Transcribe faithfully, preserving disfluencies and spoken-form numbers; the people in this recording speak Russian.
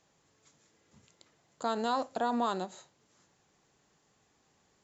канал романов